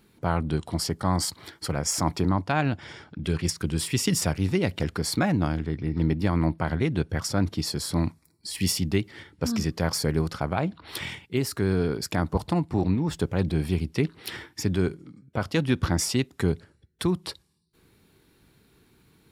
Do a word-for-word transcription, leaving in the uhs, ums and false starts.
parle de conséquences sur la santé mentale, de risque de suicide. C'est arrivé il y a quelques semaines. Hein. Les, les médias en ont parlé de personnes qui se sont suicidés parce mmh. qu'ils étaient harcelés au travail. Et ce, que, ce qui est important pour nous, je te parlais de vérité, c'est de partir du principe que toute